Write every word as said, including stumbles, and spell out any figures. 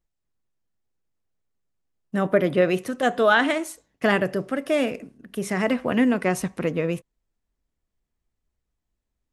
No, pero yo he visto tatuajes, claro, tú porque quizás eres bueno en lo que haces, pero yo he visto